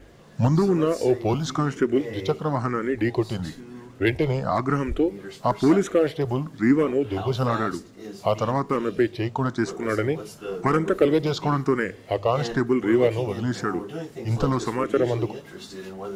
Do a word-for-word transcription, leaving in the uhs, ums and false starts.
ముందు ఉన్న ఓ police constable ద్విచక్ర వాహనాన్ని ఢీకొట్టింది. వెంటనే ఆగ్రహంతో ఆ పోలీస్ కానిస్టేబుల్ రీవాను దుర్భుసలాడాడు. ఆ తర్వాత ఆమెపై చేయి కూడా చేసుకున్నాడని మరింత కలుగజేసుకోవడంతోనే ఆ కానిస్టేబుల్ రీవాను వదిలేశాడు. ఇంతలో సమాచారం అందుకు